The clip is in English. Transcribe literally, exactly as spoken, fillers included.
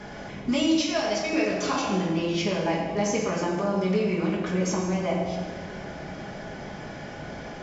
Nature, especially we have to touch on the nature. Like, let's say, for example, maybe we want to create somewhere that